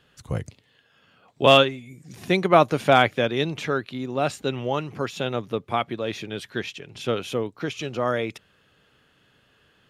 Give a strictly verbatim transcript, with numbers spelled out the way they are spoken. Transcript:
It's quick. Well, think about the fact that in Turkey, less than one percent of the population is Christian. So, so Christians are a